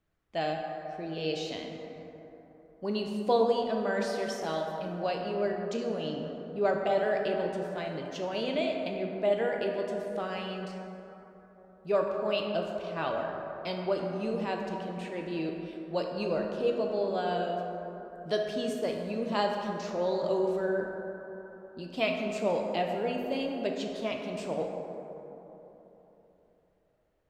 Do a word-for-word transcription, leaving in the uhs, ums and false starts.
the creation. When you fully immerse yourself in what you are doing, you are better able to find the joy in it, and you're better able to find your point of power and what you have to contribute, what you are capable of, the piece that you have control over. You can't control everything, but you can't control